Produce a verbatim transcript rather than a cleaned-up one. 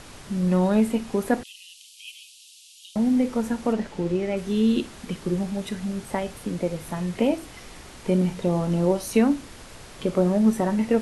No es excusa, aún de cosas por descubrir allí. Descubrimos muchos insights interesantes de nuestro negocio que podemos usar a nuestro